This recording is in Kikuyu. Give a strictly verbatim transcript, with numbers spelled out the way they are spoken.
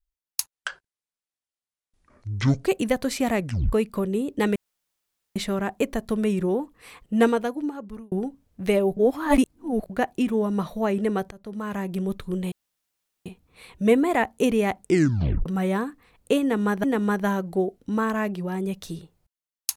Njũkĩ ithatũ cia rangi ngoikoni na mĩcora ĩtatũ mĩirũ na mathagu ma buruu theũgũhari ũga irũa mahũa-inĩ matatũ ma rangi mũtune. Mĩmera ĩrĩa maya ĩna mathangũ ma rangi wa nyeki.